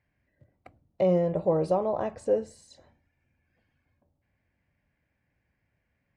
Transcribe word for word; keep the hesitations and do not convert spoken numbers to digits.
and horizontal axis.